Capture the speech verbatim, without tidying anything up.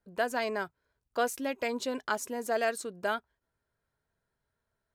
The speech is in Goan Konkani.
सुद्दां जायना, कसलें टेंशन आसलें जाल्यार सुद्दां